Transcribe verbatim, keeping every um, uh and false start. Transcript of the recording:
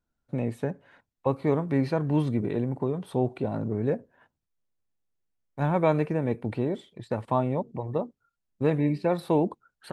Neyse. Bakıyorum bilgisayar buz gibi. Elimi koyuyorum soğuk yani böyle. Aha, bendeki de MacBook Air. İşte fan yok bunda. Ve bilgisayar soğuk.